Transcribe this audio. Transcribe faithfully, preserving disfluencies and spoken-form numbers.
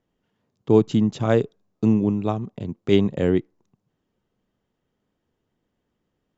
Toh Chin Chye Ng Woon Lam and Paine Eric